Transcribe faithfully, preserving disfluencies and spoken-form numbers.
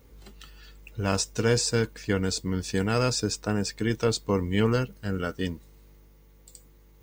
Las tres secciones mencionadas están escritas por Müller en latín.